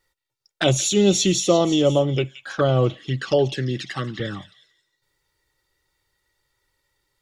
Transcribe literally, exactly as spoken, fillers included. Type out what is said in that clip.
As soon as he saw me among the crowd, he called to me to come down.